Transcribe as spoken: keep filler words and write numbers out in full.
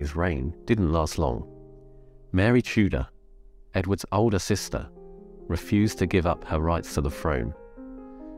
His reign didn't last long. Mary Tudor, Edward's older sister, refused to give up her rights to the throne.